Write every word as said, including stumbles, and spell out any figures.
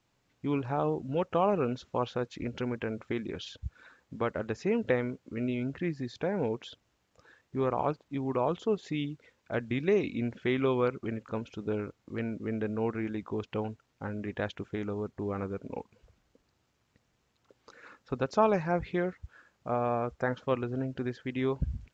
You will have more tolerance for such intermittent failures. But at the same time, when you increase these timeouts, you are all you would also see a delay in failover when it comes to the when when the node really goes down and it has to fail over to another node. So that's all I have here. Uh, thanks for listening to this video.